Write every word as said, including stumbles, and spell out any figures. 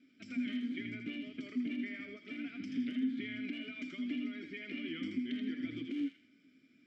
Tiene tu motor con que agua clara, enciéndelo como lo enciendo yo.